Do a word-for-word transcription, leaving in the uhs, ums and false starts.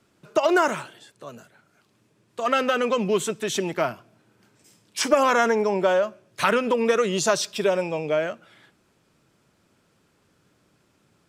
떠나라. 떠나라. 떠난다는 건 무슨 뜻입니까? 추방하라는 건가요? 다른 동네로 이사시키라는 건가요?